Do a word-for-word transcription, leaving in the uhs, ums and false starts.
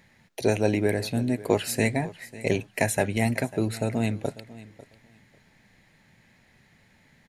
Tras la liberación de Córcega, el Casabianca fue usado en patrullas.